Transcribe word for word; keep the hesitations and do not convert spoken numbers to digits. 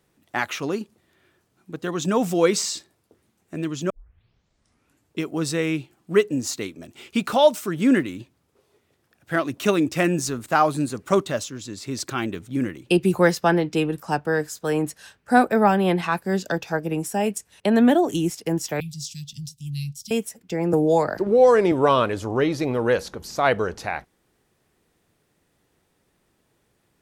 actually, but there was no voice and there was no, it was a written statement. He called for unity. Apparently killing tens of thousands of protesters is his kind of unity. A P correspondent David Klepper explains pro-Iranian hackers are targeting sites in the Middle East and starting to stretch into the United States during the war. The war in Iran is raising the risk of cyber attack.